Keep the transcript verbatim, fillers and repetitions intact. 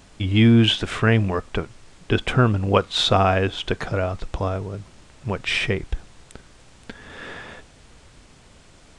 use the framework to determine what size to cut out the plywood, what shape.